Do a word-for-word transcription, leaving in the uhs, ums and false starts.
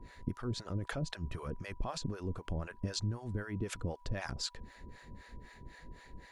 A person unaccustomed to it may possibly look upon it as no very difficult task.